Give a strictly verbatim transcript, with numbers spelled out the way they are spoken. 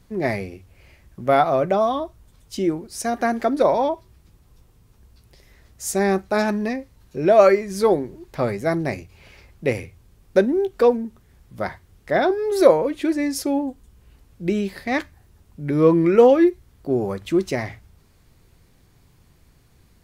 ngày và ở đó chịu Sa-tan cám dỗ. Sa-tan ấy lợi dụng thời gian này để tấn công và cám dỗ Chúa Giêsu đi khác đường lối của Chúa Cha.